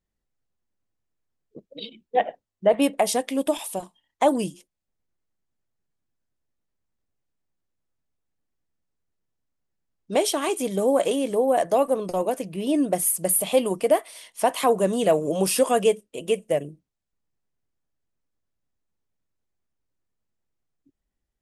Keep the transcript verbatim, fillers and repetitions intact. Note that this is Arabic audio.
لا، ده بيبقى شكله تحفة قوي. ماشي عادي، اللي هو ايه، اللي هو درجة من درجات الجرين، بس بس حلو كده، فاتحة وجميلة ومشرقة جد جدا.